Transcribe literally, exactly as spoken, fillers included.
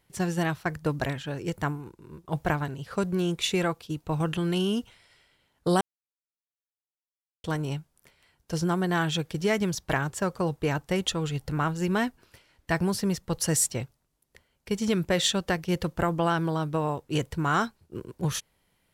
sa vyzerá fakt dobre, že je tam opravený chodník, široký, pohodlný, len to znamená, že keď ja idem z práce okolo piatej, čo už je tma v zime, tak musím ísť po ceste. Keď idem pešo, tak je to problém, lebo je tma. Už